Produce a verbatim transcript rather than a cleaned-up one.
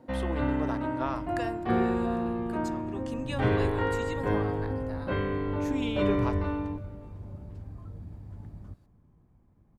앞서고 있는 건 아닌가. 약간 그 그쵸. 그리고 김기현과 이걸 뒤집은 상황은 아니다. 휴이를 받